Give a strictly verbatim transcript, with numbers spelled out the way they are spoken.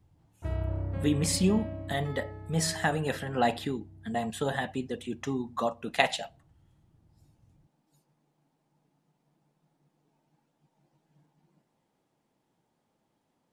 We miss you and miss having a friend like you, and I'm so happy that you two got to catch up.